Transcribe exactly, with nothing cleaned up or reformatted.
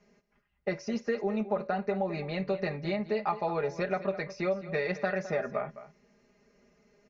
Existe un importante movimiento tendiente a favorecer la protección de esta reserva.